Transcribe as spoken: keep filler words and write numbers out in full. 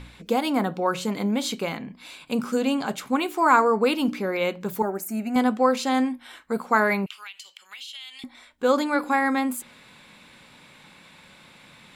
getting an abortion in Michigan, including a twenty-four hour waiting period before receiving an abortion, requiring parental permission, building requirements,